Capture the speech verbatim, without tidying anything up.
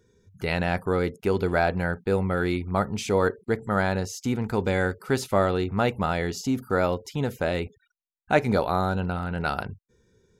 Dan Aykroyd, Gilda Radner, Bill Murray, Martin Short, Rick Moranis, Stephen Colbert, Chris Farley, Mike Myers, Steve Carell, Tina Fey. I can go on and on and on.